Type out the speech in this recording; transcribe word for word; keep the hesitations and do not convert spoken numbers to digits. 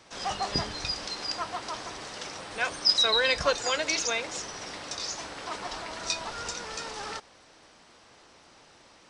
Nope. So we're going to clip one of these wings.